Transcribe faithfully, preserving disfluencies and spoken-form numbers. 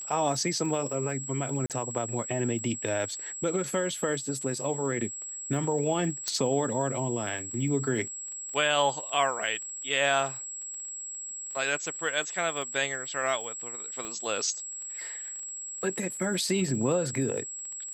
Oh, I see some other like we might want to talk about more anime deep dives. But but first, first this list overrated. Number one, Sword Art Online. Do you agree? Well, all right, yeah. Like that's a pre- that's kind of a banger to start out with for, for this list. But that first season was good.